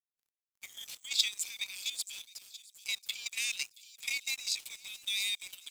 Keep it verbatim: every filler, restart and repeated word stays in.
Your refrigerator is having a house party in P Valley. Hey Diddy should put Lil Diamond on the